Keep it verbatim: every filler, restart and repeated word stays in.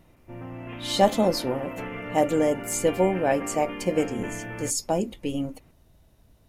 Shuttlesworth had led civil rights activities despite being